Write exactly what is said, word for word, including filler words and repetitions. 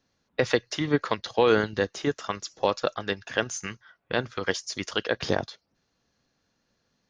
Effektive Kontrollen der Tiertransporte an den Grenzen werden für rechtswidrig erklärt.